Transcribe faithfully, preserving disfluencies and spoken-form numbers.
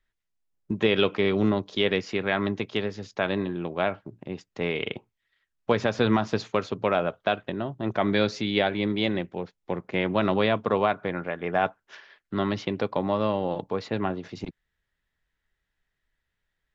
de lo que uno quiere. Si realmente quieres estar en el lugar, este, pues haces más esfuerzo por adaptarte, ¿no? En cambio, si alguien viene, pues porque, bueno, voy a probar, pero en realidad no me siento cómodo, pues es más difícil.